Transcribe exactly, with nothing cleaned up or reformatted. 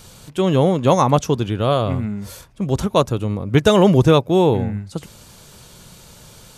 좀 영, 영 아마추어들이라 음. 좀 못할 것 같아요. 좀 밀당을 너무 못해갖고 음. 사실